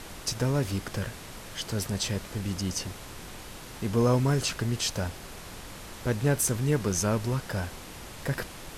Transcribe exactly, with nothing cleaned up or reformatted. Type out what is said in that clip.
Мать дала Виктор, что означает победитель. И была у мальчика мечта подняться в небо за облака, как